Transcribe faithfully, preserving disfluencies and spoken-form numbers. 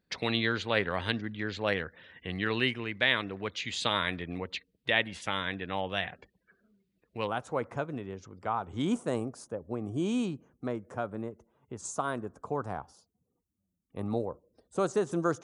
twenty years later, one hundred years later, and you're legally bound to what you signed and what your daddy signed and all that. Well, that's the way covenant is with God. He thinks that when he made covenant, it's signed at the courthouse and more. So it says in verse